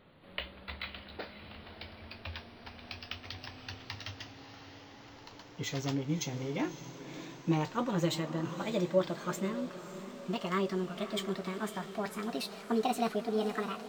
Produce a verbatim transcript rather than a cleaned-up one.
És ezzel még nincsen vége. Mert abban az esetben, ha egyedi portot használunk, be kell állítanunk a kettős pont után azt a portszámot is, amin keresztül el fogjuk tudni érni a kamerát.